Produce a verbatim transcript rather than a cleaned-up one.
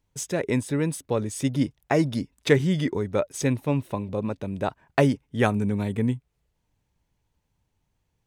ꯁ꯭ꯇ insurance ꯄꯣꯂꯤꯁꯤꯒꯤ ꯑꯩꯒꯤ ꯆꯍꯤꯒꯤ ꯑꯣꯏꯕ ꯁꯦꯟꯐꯝ ꯐꯪꯕ ꯃꯇꯝꯗ ꯑꯩ ꯌꯥꯝꯅ ꯅꯨꯡꯉꯥꯏꯒꯅꯤ꯫